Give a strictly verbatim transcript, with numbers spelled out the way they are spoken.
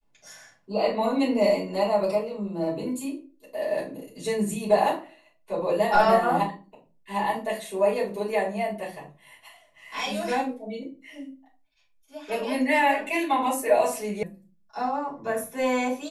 لا، المهم ان ان انا بكلم بنتي جين زي بقى، فبقول لها انا اه. ه- هأنتخ شويه، بتقول لي يعني ايه انتخه؟ مش ايوه. فاهمه يعني إيه. في رغم حاجات انها كده. كلمه مصري اصلي دي. اه بس في